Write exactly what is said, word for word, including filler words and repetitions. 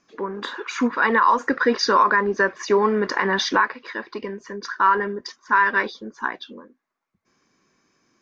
Bund schuf eine ausgeprägte Organisation mit einer schlagkräftigen Zentrale mit zahlreichen Zeitungen.